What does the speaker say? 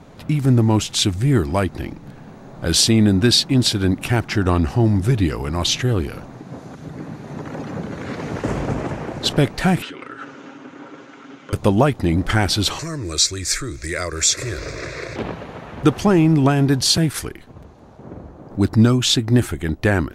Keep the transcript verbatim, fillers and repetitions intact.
even the most severe lightning, as seen in this incident captured on home video in Australia. Spectacular, but the lightning passes harmlessly through the outer skin. The plane landed safely, with no significant damage.